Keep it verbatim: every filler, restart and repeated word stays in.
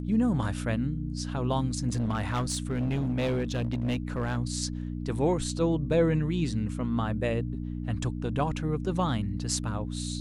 You know, my friends, how long since in my house for a new marriage I did make carouse, divorced old Baron Reason from my bed, and took the daughter of the vine to spouse.